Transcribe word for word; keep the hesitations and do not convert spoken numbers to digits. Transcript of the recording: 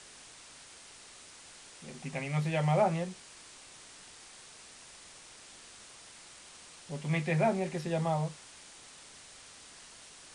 El titanino se llama Daniel. O tú me dices Daniel que se llamaba.